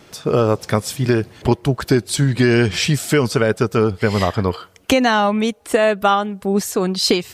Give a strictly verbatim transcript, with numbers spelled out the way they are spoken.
hat ganz viele Produkte, Züge, Schiffe und so weiter. Da werden wir nachher noch. Genau, mit äh, Bahn, Bus und Schiff.